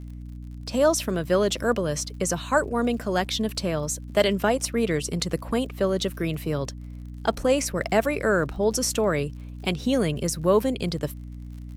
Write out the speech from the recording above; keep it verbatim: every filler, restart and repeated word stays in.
Tales from a Village Herbalist is a heartwarming collection of tales that invites readers into the quaint village of Greenfield, a place where every herb holds a story and healing is woven into the